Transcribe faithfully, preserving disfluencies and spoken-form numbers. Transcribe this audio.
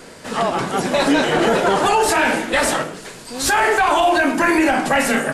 Oh. Wilson! Yes, sir. Search the hold and bring me the prisoner.